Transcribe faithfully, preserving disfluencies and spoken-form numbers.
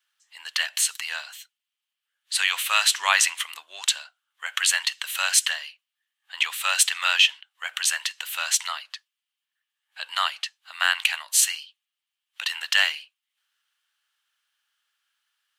in the depths of the earth. So your first rising from the water represented the first day, and your first immersion represented the first night. At night, a man cannot see, but in the day,